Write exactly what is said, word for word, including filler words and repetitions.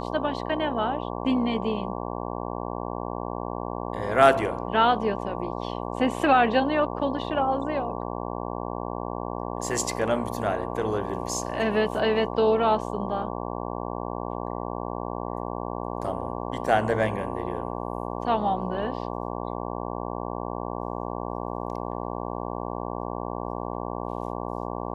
İşte başka ne var? Dinlediğin. E, radyo. Radyo tabii ki. Sesi var, canı yok, konuşur, ağzı yok. Ses çıkaran bütün aletler olabilir misin? Evet, evet doğru aslında. Tamam. Bir tane de ben gönderiyorum. Tamamdır.